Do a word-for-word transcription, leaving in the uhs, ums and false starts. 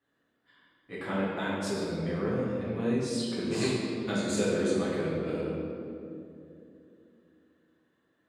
It kind of acts as a mirror in ways, Mhm. 'cause as you said, there isn't like a a